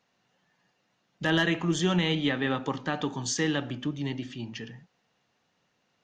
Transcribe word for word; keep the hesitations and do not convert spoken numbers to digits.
Dalla reclusione egli aveva portato con sé l'abitudine di fingere.